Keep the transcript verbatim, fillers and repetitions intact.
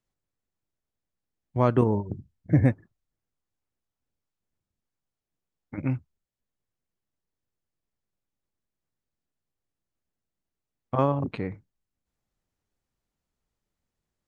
Waduh. Mm-mm. Oh, oke.